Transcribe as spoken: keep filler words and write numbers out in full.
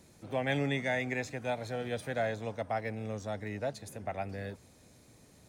Actualment l'únic ingrés que té la reserva de biosfera és el que paguen els acreditats, que estem parlant de